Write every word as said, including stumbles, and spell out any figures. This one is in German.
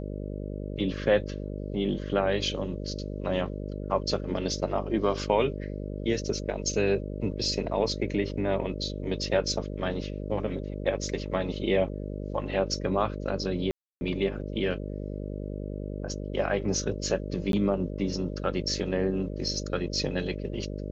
viel Fett, viel Fleisch und naja, Hauptsache man ist danach übervoll. Hier ist das Ganze ein bisschen ausgeglichener und mit herzhaft meine ich, oder mit herzlich meine ich eher von Herz gemacht. Also jede Familie hat ihr, also ihr eigenes Rezept, wie man diesen traditionellen, dieses traditionelle Gericht